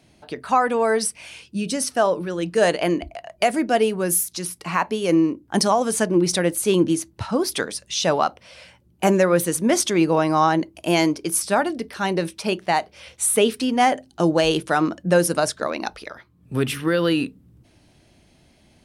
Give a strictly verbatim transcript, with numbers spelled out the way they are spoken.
your car doors. You just felt really good. And everybody was just happy. And until all of a sudden we started seeing these posters show up. And there was this mystery going on. And it started to kind of take that safety net away from those of us growing up here. Which really